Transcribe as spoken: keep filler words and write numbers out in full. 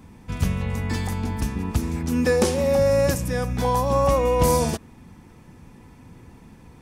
de este amor.